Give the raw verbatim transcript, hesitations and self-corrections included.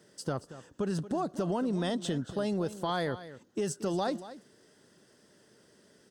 stuff. But his book, the one he mentioned, Playing with Fire, is delightful.